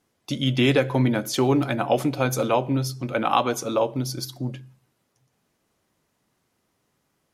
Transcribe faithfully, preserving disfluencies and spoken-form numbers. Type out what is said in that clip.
Die Idee der Kombination einer Aufenthaltserlaubnis und einer Arbeitserlaubnis ist gut.